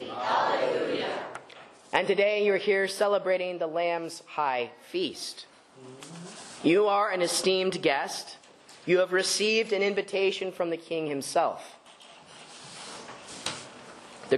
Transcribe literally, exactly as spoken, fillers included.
Hallelujah. And today you're here celebrating the Lamb's High Feast. You are an esteemed guest. You have received an invitation from the King himself. The